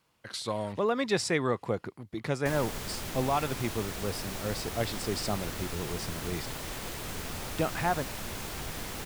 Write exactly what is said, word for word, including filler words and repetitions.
Next song. Well, let me just say real quick, because I know a lot of the people that listen, or I should say some of the people that listen at least, don't haven't